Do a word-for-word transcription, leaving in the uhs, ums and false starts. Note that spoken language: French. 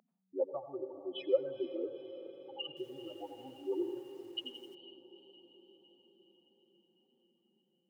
La parole est à Monsieur Alain Weber pour soutenir l'amendement numéro